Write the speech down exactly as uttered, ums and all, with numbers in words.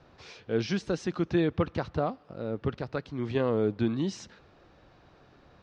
Euh, juste à ses côtés, Paul Carta, euh, Paul Carta qui nous vient euh, de Nice.